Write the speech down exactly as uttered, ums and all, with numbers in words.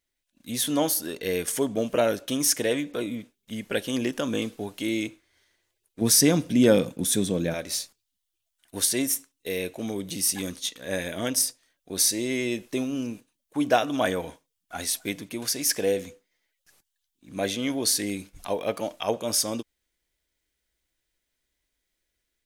Isso não é, foi bom para quem escreve e para quem lê também, porque você amplia os seus olhares. Você, é, como eu disse antes, é, antes, você tem um cuidado maior a respeito do que você escreve. Imagine você al- alcançando